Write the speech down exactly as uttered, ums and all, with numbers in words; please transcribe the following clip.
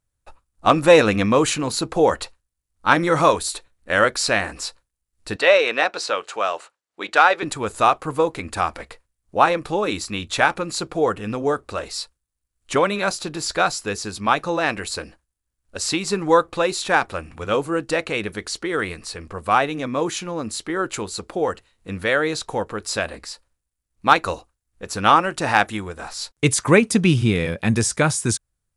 Unveiling Emotional Support. I'm your host, Eric Sands. Today in episode twelve, we dive into a thought-provoking topic: why employees need chaplain support in the workplace. Joining us to discuss this is Michael Anderson, a seasoned workplace chaplain with over a decade of experience in providing emotional and spiritual support in various corporate settings. Michael, it's an honor to have you with us. It's great to be here and discuss this